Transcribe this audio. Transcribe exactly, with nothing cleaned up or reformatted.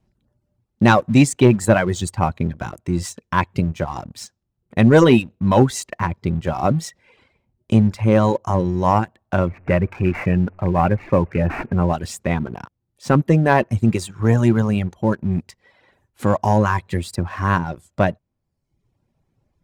Now, these gigs that I was just talking about, these acting jobs, and really most acting jobs, entail a lot of dedication, a lot of focus, and a lot of stamina. Something that I think is really, really important for all actors to have. But